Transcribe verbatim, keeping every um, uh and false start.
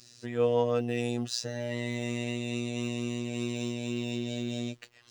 For your name's sake.